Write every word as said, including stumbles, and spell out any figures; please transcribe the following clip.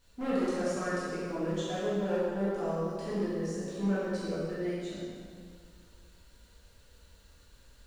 Were it a scientific knowledge that would know or dull the tenderness and humanity of the nature.